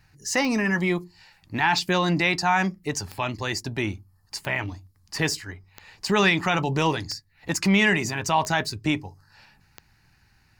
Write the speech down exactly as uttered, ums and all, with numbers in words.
saying in an interview, Nashville in daytime, it's a fun place to be. It's family, it's history, it's really incredible buildings, it's communities, and it's all types of people.